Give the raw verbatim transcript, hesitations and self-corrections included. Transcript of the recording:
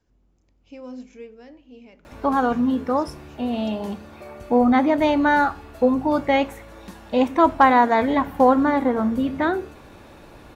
Estos adornitos, eh, una diadema, un cútex, esto para darle la forma de redondita.